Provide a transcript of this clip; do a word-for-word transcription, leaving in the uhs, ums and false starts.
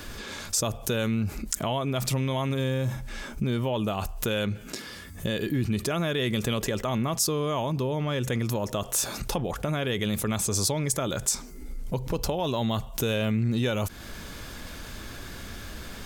Så att ja, eftersom man nu valde att utnyttja den här regeln till något helt annat, så ja, då har man helt enkelt valt att ta bort den här regeln inför nästa säsong istället. Och på tal om att göra